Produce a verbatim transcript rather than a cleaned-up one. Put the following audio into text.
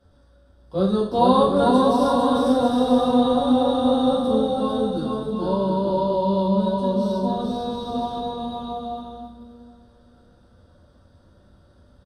قد قامت